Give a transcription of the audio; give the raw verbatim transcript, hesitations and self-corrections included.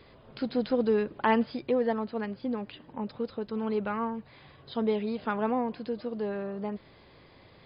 tout autour de Annecy et aux alentours d'Annecy, donc entre autres Thonon-les-Bains, Chambéry, enfin vraiment tout autour de, d'Annecy.